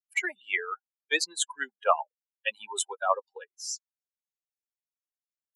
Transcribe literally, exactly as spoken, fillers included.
After a year, business grew dull, and he was without a place.